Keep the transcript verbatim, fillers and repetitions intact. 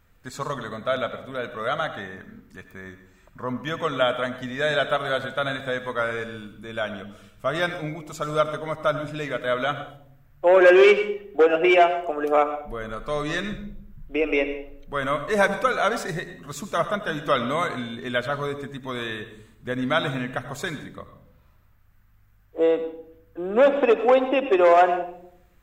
Este zorro que le contaba en la apertura del programa, que este, rompió con la tranquilidad de la tarde valletana en esta época del, del año. Fabián, un gusto saludarte. ¿Cómo estás? Luis Leiva te habla. Hola Luis, buenos días, ¿cómo les va? Bueno, ¿todo bien? Bien, bien. Bueno, es habitual, a veces resulta bastante habitual, ¿no? El, el hallazgo de este tipo de, de animales en el casco céntrico. Eh, no es frecuente, pero han